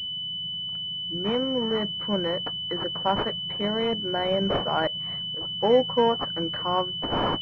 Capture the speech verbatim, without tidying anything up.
Mem Le Punit is a classic period Mayan site with ball courts and carved